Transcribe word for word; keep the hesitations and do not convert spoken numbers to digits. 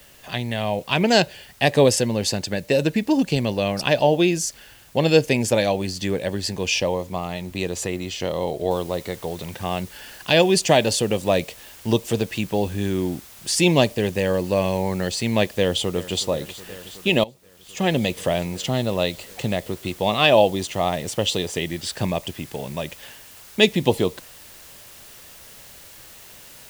I know. I'm going to echo a similar sentiment. The, the people who came alone, I always, one of the things that I always do at every single show of mine, be it a Sadie show or like a Golden Con, I always try to sort of like look for the people who seem like they're there alone or seem like they're sort of just like, you know, trying to make friends, trying to like connect with people. And I always try, especially as Sadie, just come up to people and like make people feel